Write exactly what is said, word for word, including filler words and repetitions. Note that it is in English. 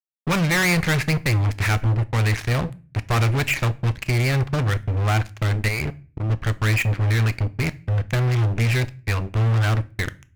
One very interesting thing was to happen before they sailed, the thought of which helped both Katie and Clover through the last third days, when the preparations were nearly complete and the family had leisure to feel dull and out of spirits.